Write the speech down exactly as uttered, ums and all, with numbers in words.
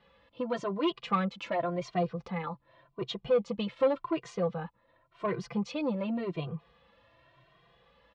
He was a week trying to tread on this fatal tail, which appeared to be full of quicksilver, for it was continually moving.